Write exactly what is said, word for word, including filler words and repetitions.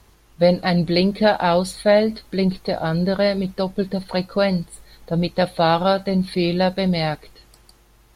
Wenn ein Blinker ausfällt, blinkt der andere mit doppelter Frequenz, damit der Fahrer den Fehler bemerkt.